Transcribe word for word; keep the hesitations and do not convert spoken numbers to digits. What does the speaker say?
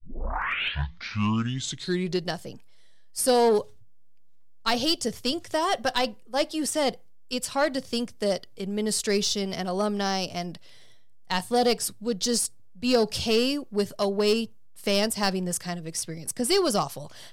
Security? Security did nothing. So I hate to think that, but I, like you said, it's hard to think that administration and alumni and athletics would just be okay with away fans having this kind of experience, because it was awful.